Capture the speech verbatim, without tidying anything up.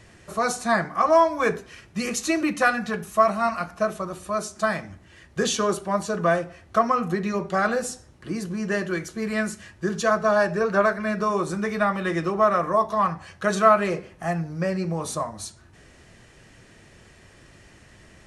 First time, along with the extremely talented Farhan Akhtar for the first time. This show is sponsored by Kamal Video Palace. Please be there to experience Dil Chahta Hai, Dil Dhadakne Do, Zindagi Na Milegi Dobara, Rock On, Kajrare, and many more songs.